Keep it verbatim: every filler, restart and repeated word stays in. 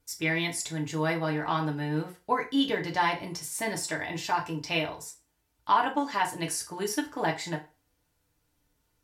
experience to enjoy while you're on the move, or eager to dive into sinister and shocking tales, Audible has an exclusive collection of